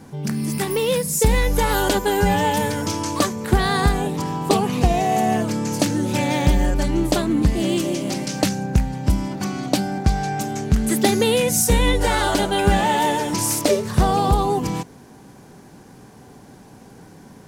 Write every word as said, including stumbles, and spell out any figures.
Just let me stand out of the rain. I cry for help to heaven from here. Just let me stand out of the rain. Speak hope.